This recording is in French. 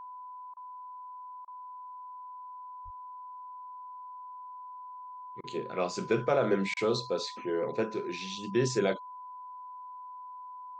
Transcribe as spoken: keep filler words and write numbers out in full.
Ok, alors c'est peut-être pas la même chose parce que en fait J J B c'est la